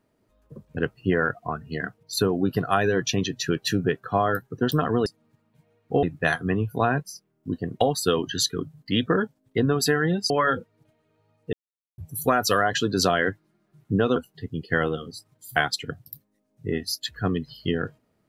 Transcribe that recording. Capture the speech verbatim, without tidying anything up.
that appear on here. So we can either change it to a two bit car, but there's not really that many flats. We can also just go deeper in those areas, or if the flats are actually desired, another way of taking care of those faster is to come in here